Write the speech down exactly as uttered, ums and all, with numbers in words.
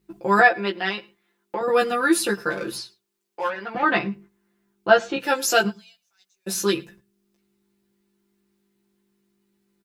or at midnight, or when the rooster crows, or in the morning, lest he come suddenly and find you asleep.